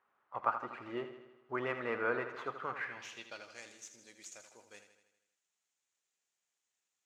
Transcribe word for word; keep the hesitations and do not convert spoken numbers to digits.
En particulier, William Lebel était surtout influencé par le réalisme de Gustave Courbet.